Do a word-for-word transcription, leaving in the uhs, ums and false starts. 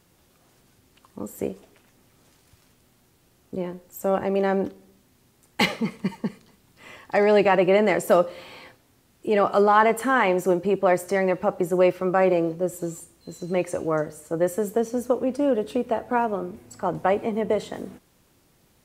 We'll see. Yeah, so I mean, I'm, I really got to get in there. So, you know, a lot of times when people are steering their puppies away from biting, this is, this is, makes it worse. So this is, this is what we do to treat that problem. It's called bite inhibition.